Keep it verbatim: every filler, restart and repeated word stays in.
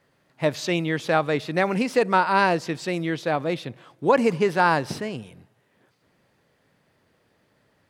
have seen your salvation. Now, when he said, my eyes have seen your salvation, what had his eyes seen?